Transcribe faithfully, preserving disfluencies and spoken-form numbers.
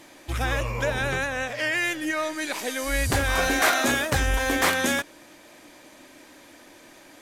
حتى اليوم الحلو ده